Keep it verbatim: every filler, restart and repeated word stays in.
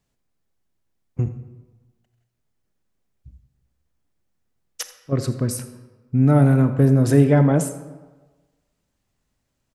Por supuesto. No, no, no, pues no se diga más.